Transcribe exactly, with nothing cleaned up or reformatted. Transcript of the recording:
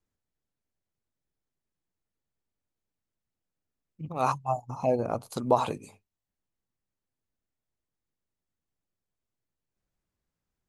احلى حاجه قعدة البحر دي.